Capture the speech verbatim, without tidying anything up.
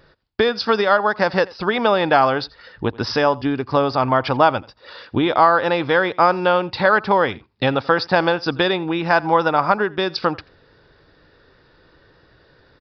Bids for the artwork have hit three million dollars, with the sale due to close on March eleventh. We are in a very unknown territory. In the first ten minutes of bidding, we had more than one hundred bids from